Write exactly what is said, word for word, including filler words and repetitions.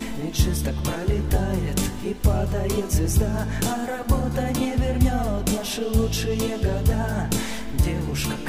Вечность так пролетает и падает звезда, а работа не вернет наши лучшие года. Девушка